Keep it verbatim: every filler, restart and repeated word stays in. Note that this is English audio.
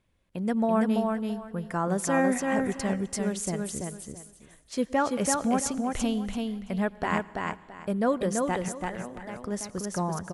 In the morning, In the morning when Gulizar had returned to her senses, she felt she a smarting pain, pain in her back, back and noticed, and noticed that her necklace was gone.